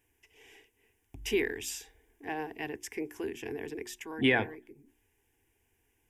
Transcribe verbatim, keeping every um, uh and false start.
tears uh, at its conclusion. There's an extraordinary... Yeah.